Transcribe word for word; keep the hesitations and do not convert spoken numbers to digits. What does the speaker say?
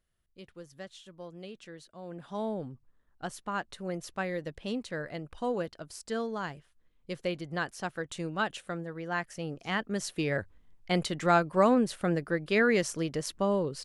It was vegetable nature's own home, a spot to inspire the painter and poet of still life, if they did not suffer too much from the relaxing atmosphere, and to draw groans from the gregariously disposed.